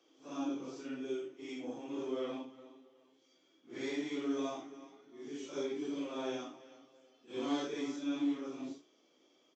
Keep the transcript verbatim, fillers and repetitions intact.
president T Muhammad വേളം, വേദിയിലുള്ള വിശിഷ്ട വ്യക്തിത്വങ്ങളായ ജമാഅത്തെ ഇസ്ലാമിയുടെ